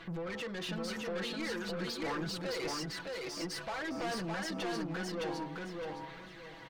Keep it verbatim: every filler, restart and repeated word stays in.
Voyager missions Voyager for missions years of exploring space, space, inspired by the messages and goodwill